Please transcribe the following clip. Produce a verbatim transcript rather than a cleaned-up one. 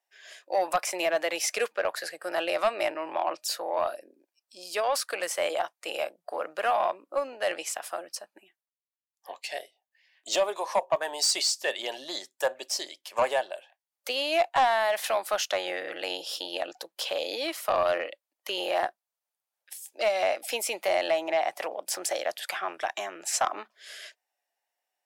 och vaccinerade riskgrupper också ska kunna leva mer normalt, så jag skulle säga att det går bra under vissa förutsättningar. Okej. Okay. Jag vill gå och shoppa med min syster i en liten butik. Vad gäller? Det är från första juli helt okej, okay, för det eh, finns inte längre ett råd som säger att du ska handla ensam.